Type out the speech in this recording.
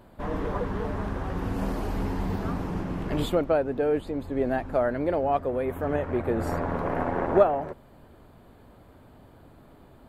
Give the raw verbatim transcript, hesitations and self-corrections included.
I just went by the Doge, seems to be in that car, and I'm going to walk away from it because, well,